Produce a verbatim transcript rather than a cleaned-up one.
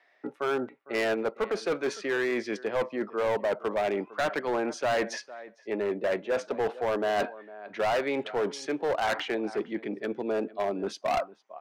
And the purpose of this series is to help you grow by providing practical insights in a digestible format, driving towards simple actions that you can implement on the spot.